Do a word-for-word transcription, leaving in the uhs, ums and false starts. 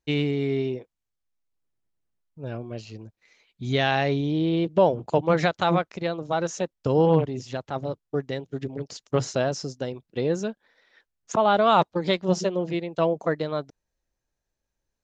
E não, imagina. E aí, bom, como eu já estava criando vários setores, já estava por dentro de muitos processos da empresa, falaram, ah, por que que você não vira então um coordenador